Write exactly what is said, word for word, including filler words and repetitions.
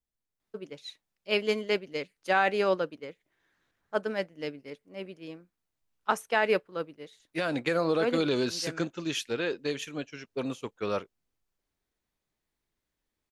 Olabilir. Evlenilebilir, cariye olabilir, hadım edilebilir, ne bileyim, asker yapılabilir. Yani genel olarak Öyle bir öyle ve düşünce mi? sıkıntılı işlere devşirme çocuklarını sokuyorlar.